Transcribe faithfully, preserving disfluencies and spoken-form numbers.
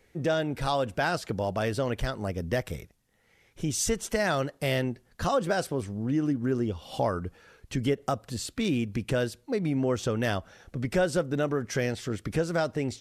done college basketball by his own account in like a decade. He sits down, and college basketball is really, really hard to get up to speed because, maybe more so now, but because of the number of transfers, because of how things